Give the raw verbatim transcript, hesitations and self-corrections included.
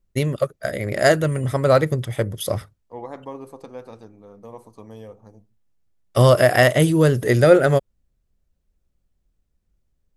قديم أك- يعني اقدم من محمد علي كنت بحبه بصراحه. وبحب برضه الفترة اللي هي بتاعت الدولة الفاطمية والحاجات دي. اه آه، آه، ايوه الدوله الامويه.